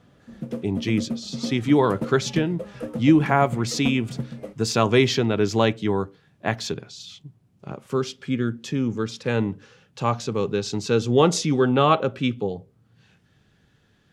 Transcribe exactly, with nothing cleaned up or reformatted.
in Jesus. See, if you are a Christian, you have received the salvation that is like your exodus. Uh, First Peter two, verse ten talks about this and says, once you were not a people,